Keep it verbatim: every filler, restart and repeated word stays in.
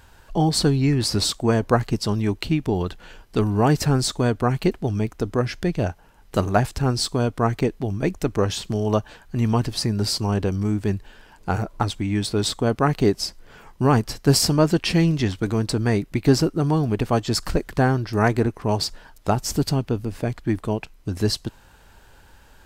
Also use the square brackets on your keyboard. The right hand square bracket will make the brush bigger. The left hand square bracket will make the brush smaller, and you might have seen the slider moving uh, as we use those square brackets. Right, there's some other changes we're going to make, because at the moment if I just click down, drag it across, that's the type of effect we've got with this.